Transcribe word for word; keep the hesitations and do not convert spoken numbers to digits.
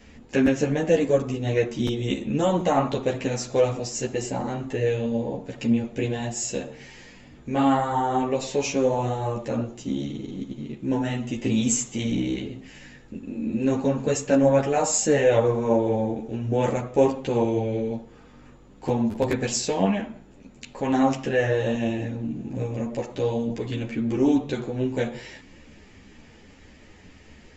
Tendenzialmente ricordi negativi, non tanto perché la scuola fosse pesante o perché mi opprimesse, ma lo associo a tanti momenti tristi. No, con questa nuova classe avevo un buon rapporto con poche persone, con altre un, un rapporto un pochino più brutto e comunque